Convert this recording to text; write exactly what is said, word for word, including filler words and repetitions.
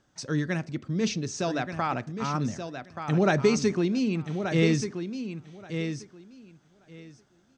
or you're going to have to get permission to sell that product on there. And what I basically mean and what I basically mean is